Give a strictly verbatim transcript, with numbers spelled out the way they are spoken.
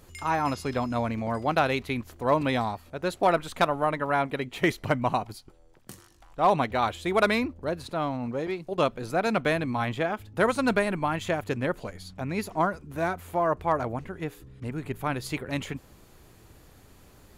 I honestly don't know anymore. one point eighteen's thrown me off. At this point, I'm just kind of running around getting chased by mobs. Oh my gosh, see what I mean? Redstone, baby. Hold up, is that an abandoned mineshaft? There was an abandoned mineshaft in their place, and these aren't that far apart. I wonder if maybe we could find a secret entrance.